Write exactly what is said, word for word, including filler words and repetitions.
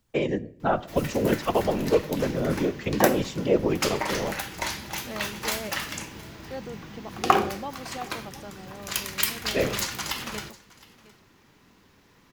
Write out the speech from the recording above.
얘는 나 곤충을 잡아먹는 걸 보면은 이거 굉장히 신기해 보이더라고요. 네, 이게 그래도 이렇게 막 너무 어마무시할 것 같잖아요. 근데 얘네들 네.